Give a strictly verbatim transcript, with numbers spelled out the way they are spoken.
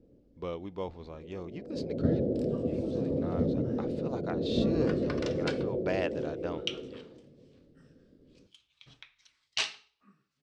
But we both was like, yo, you listen to Crit? He was like, nah. I was like, I feel like I should. And I feel bad that I don't.